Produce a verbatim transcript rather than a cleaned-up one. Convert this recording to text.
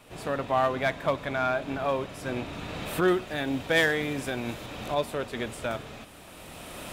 sort of bar. We got coconut and oats and fruit and berries and all sorts of good stuff.